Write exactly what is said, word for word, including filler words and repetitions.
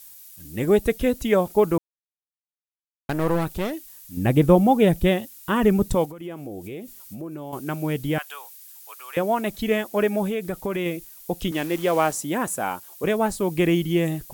Nĩgwĩtĩkĩtio kũndũ rũgano rwake na gĩthomo gĩake arĩ mũtongoria mũũgĩ mũno na mwendia andũ, ũndũ ũrĩa wonekire ũrĩ mũhĩnga kũrĩ ũkinyanĩria wa siasa ũrĩa wacũngĩrĩirie